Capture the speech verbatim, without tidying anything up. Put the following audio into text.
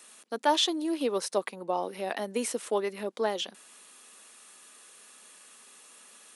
Natasha knew he was talking about her, and this afforded her pleasure.